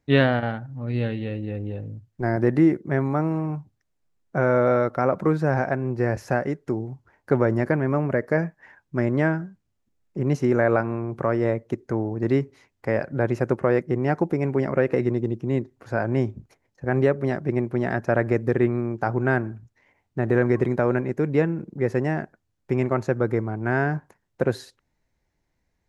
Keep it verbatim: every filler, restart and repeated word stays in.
Ya, oh iya iya iya iya. Nah, jadi memang eh, kalau perusahaan jasa itu kebanyakan memang mereka mainnya ini sih lelang proyek gitu. Jadi kayak dari satu proyek ini aku pengen punya proyek kayak gini gini gini perusahaan nih. Misalkan dia punya pengen punya acara gathering tahunan. Nah, dalam gathering tahunan itu dia biasanya pengen konsep bagaimana, terus